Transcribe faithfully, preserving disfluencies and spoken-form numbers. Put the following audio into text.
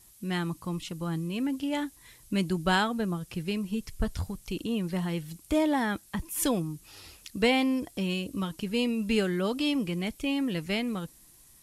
מהמקום שבו אני מגיעה, מדובר במרכיבים התפתחותיים, וההבדל העצום בין אה, מרכיבים ביולוגיים, גנטיים, לבין מרכיבים